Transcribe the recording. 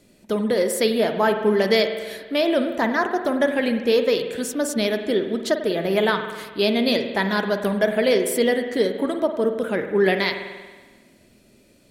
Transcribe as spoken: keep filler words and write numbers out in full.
தொண்டு செய்ய வாய்ப்புள்ளது. மேலும் தன்னார்வ தொண்டர்களின் தேவை கிறிஸ்துமஸ் நேரத்தில் உச்சத்தை அடையலாம். ஏனெனில் தன்னார்வ தொண்டர்களில் சிலருக்கு குடும்ப பொறுப்புகள் உள்ளன.